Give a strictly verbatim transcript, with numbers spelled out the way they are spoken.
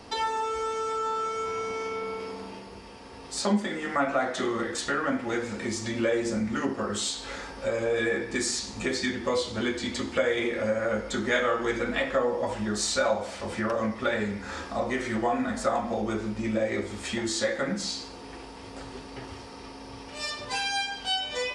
Something you might like to experiment with is delays and loopers. Uh, this gives you the possibility to play uh, together with an echo of yourself, of your own playing. I'll give you one example with a delay of a few seconds.